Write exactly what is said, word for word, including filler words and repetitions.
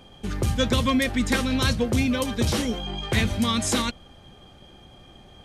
The government be telling lies, but we know the truth. And Monsanto.